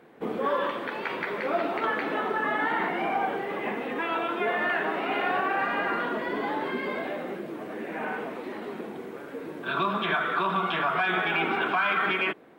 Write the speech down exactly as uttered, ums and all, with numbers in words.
ごふん経過、ごふん経過、ごふん経過、five minutes、five minutes。